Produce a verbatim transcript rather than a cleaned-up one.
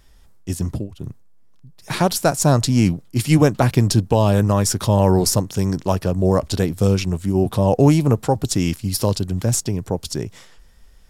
is important. How does that sound to you? If you went back in to buy a nicer car or something like a more up-to-date version of your car, or even a property, if you started investing in property,